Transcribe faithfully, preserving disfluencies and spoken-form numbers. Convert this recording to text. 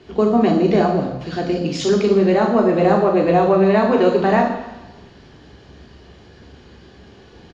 El cuerpo me admite agua, fíjate, y solo quiero beber agua, beber agua, beber agua, beber agua, y tengo que parar.